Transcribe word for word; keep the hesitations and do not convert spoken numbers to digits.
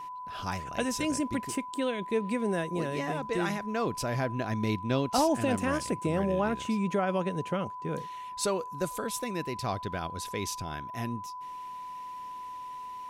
highlights. Are there things in because, particular, given that, you well, know? Yeah, they, but I have notes. I have I made notes. Oh, fantastic, Dan. Well, why don't you, you drive, I'll get in the trunk. Do it. So the first thing that they talked about was FaceTime. And